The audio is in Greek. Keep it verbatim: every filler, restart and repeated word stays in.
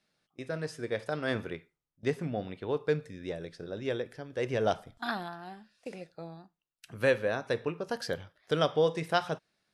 ήταν στη δεκαεφτά Νοέμβρη. Δεν θυμόμουν και εγώ Πέμπτη τη διάλεξα. Δηλαδή διαλέξαμε τα ίδια λάθη. Α, τι γλυκό. Βέβαια, τα υπόλοιπα τα ξέρα. Θέλω να πω ότι θα είχα